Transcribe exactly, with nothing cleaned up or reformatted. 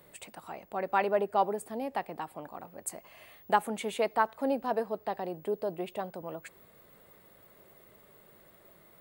অনুষ্ঠিত হয়। পরে পারিবারিক কবরস্থানে তাকে দাফন করা হয়েছে। দাফন শেষে তাৎক্ষণিকভাবে হত্যাকারী দ্রুত দৃষ্টান্তমূলক